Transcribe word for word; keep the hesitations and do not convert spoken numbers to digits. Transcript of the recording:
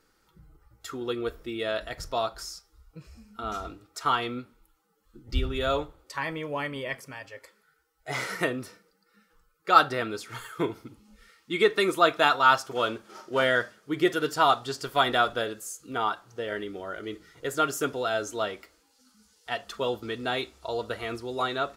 tooling with the uh, Xbox um, time dealio. Timey-wimey X-Magic. And goddamn this room. You get things like that last one where we get to the top just to find out that it's not there anymore. I mean, it's not as simple as, like, at twelve midnight, all of the hands will line up.